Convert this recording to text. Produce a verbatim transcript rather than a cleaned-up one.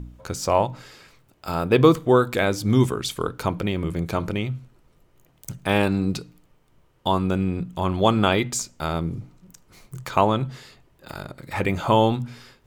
Casal. Uh, they both work as movers for a company, a moving company. And on the on one night, um, Colin, uh, heading home,